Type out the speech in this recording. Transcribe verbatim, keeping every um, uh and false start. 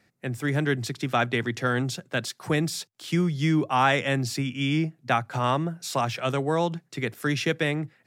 and three hundred sixty-five day returns. That's Quince, Q U I N C E dot com slash Otherworld to get free shipping